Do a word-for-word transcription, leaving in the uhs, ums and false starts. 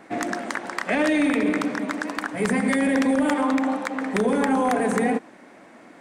Eddie, me dicen que eres cubano, cubano residente.